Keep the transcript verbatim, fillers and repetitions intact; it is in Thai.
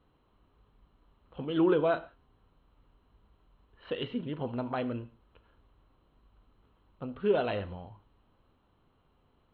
ผมไม่รู้เลยว่าสิ่งที่ผมทำไปมันมันเพื่ออะไรอะหมอ